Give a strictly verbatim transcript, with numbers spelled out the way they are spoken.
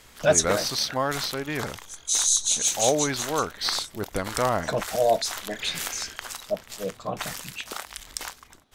That's, See, that's the smartest idea. It always works with them dying. Got all obs directions of the contact each other.